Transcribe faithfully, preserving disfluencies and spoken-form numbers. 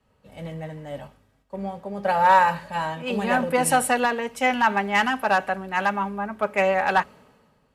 en el merendero? ¿Cómo, cómo trabajan? ¿Cómo y yo empiezo a hacer la leche en la mañana para terminarla más o menos, porque a las